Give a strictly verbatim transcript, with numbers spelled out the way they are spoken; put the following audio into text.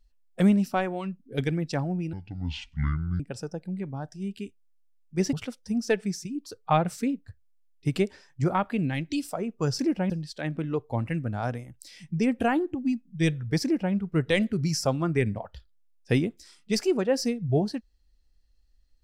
I mean if I want, अगर मैं चाहूँ भी ना तो मैं एक्सप्लेन नहीं कर सकता, क्योंकि बात ये है कि basic most of things that we C R fake. ठीक है, जो आपके ninety-five percent ट्राइंग इस टाइम पे लोग कंटेंट बना रहे हैं, they are trying to be they are basically trying to pretend to be someone they are not. सही है, जिसकी वजह से बहुत से